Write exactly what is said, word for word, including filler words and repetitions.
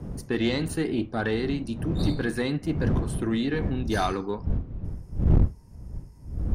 esperienze e i pareri di tutti i presenti per costruire un dialogo.